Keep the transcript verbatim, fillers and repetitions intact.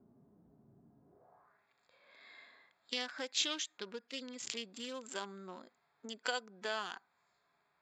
Я хочу, чтобы ты не следил за мной никогда.